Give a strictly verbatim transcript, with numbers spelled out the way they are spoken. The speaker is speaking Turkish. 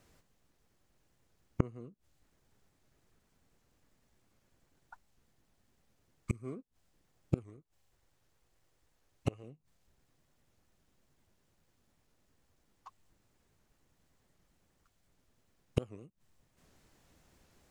Hı hı. Hı hı. Hı hı. Hı hı. Hı hı.